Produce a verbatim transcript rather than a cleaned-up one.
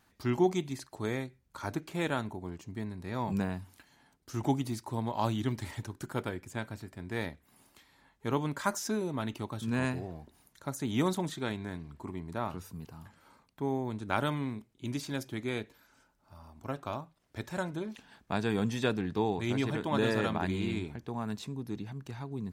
불고기 디스코의 가득해라는 곡을 준비했는데요. 네. 불고기 디스코 하면 아 이름 되게 독특하다 이렇게 생각하실 텐데 여러분 칵스 많이 기억하실 네. 거고 칵스의 이현송 씨가 있는 그룹입니다. 그렇습니다. 또 이제 나름 인디씬에서 되게 아, 뭐랄까 베테랑들 맞아요. 연주자들도 이미 활동하는 네, 사람들이 많이 활동하는 친구들이 함께 하고 있는